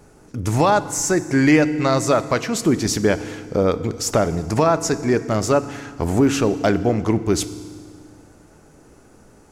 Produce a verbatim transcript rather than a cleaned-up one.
двадцать лет назад, почувствуйте себя э, старыми, двадцать лет назад вышел альбом группы